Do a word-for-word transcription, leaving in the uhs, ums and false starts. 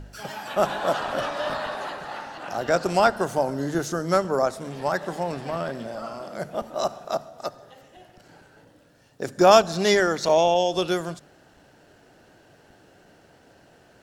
I got the microphone. You just remember, I, the microphone's mine now. If God's near, it's all the difference.